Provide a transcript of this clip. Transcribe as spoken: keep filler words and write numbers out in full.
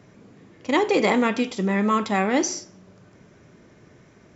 can I take the M R T to Marymount Terrace